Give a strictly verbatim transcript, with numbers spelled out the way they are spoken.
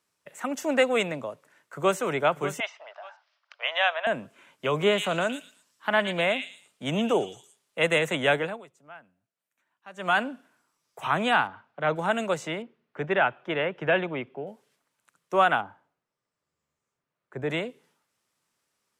상충되고 있는 것, 그것을 우리가 볼 수 있습니다. 왜냐하면은 여기에서는 하나님의 인도에 대해서 이야기를 하고 있지만, 하지만 광야라고 하는 것이 그들의 앞길에 기다리고 있고, 또 하나 그들이